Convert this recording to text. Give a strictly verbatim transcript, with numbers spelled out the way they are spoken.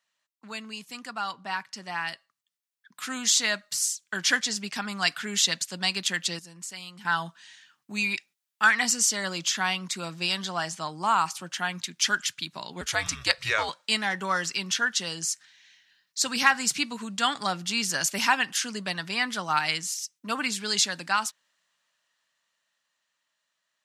when we think about back to that cruise ships or churches becoming like cruise ships, the mega churches, and saying how we aren't necessarily trying to evangelize the lost. We're trying to church people. We're trying to get people yeah. in our doors in churches. So we have these people who don't love Jesus. They haven't truly been evangelized. Nobody's really shared the gospel.